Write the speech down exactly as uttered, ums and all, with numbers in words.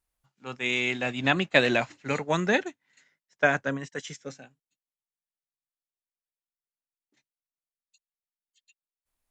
lo de la dinámica de la Flor Wonder está, también está chistosa.